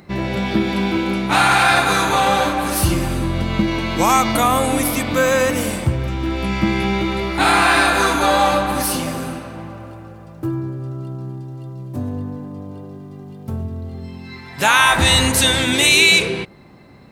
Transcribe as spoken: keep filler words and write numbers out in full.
I will walk with you, walk on with you, buddy. I will walk with you. Dive into me.